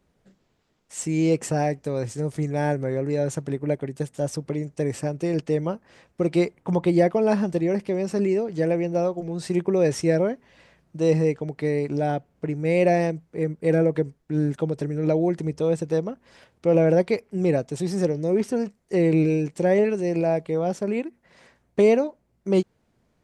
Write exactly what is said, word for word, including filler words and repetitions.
Sí, exacto, Destino Final, me había olvidado de esa película que ahorita está súper interesante el tema, porque como que ya con las anteriores que habían salido, ya le habían dado como un círculo de cierre, desde como que la primera em- em- era lo que, l- como terminó la última y todo ese tema, pero la verdad que, mira, te soy sincero, no he visto el, el tráiler de la que va a salir, pero